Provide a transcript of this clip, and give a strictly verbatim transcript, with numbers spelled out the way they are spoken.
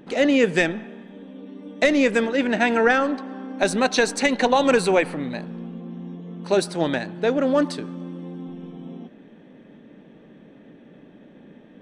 Any of them, any of them will even hang around as much as ten kilometers away from a man, close to a man. They wouldn't want to.